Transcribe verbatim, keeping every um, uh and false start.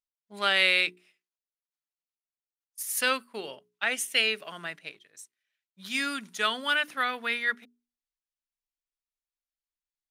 Like, so cool. I save all my pages. You don't want to throw away your